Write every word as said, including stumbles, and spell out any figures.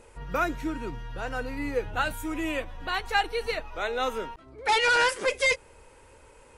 Ben Kürdüm. Ben Aleviyim. Ben Suniyim. Ben Çerkezim. Ben Lazım. Ben orospu